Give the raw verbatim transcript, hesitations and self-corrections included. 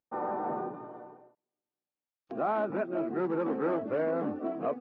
So I was sitting in this groovy little groove there, up